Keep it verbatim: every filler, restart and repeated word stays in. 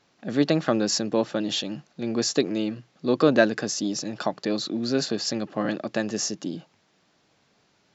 Everything from the simple furnishing, linguistic name, local delicacies and cocktails oozes with Singaporean authenticity.